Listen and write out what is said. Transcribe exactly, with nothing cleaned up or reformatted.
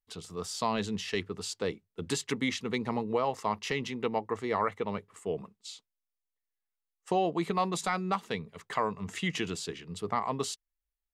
to the size and shape of the state, the distribution of income and wealth, our changing demography, our economic performance. For we can understand nothing of current and future decisions without understanding